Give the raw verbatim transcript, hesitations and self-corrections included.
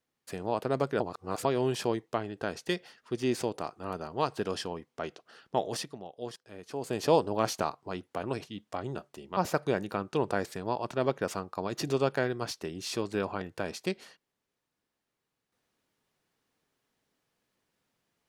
戦は渡辺明はよんしょういっぱいに対して藤井聡太七段はゼロしょういっぱいと、まあ、惜しくも挑戦者を逃したいっぱいのいっぱいになっています。昨夜二冠との対戦は渡辺明三冠は一度だけありましていっしょうゼロはいに対して